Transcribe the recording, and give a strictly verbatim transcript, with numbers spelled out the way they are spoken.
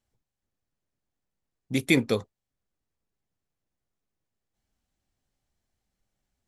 Distinto.